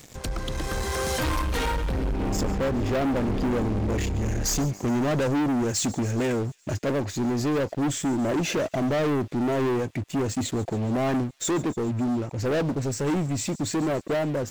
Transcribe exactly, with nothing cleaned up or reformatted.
Safari Jamba nikiwa Lubumbashi D R C. Kwenye mada huru ya siku ya leo, nataka kuelezea kuhusu maisha ambayo tunayoyapitia sisi Wakongomani sote kwa ujumla, kwa sababu kwa sasa hivi si kusema kwamba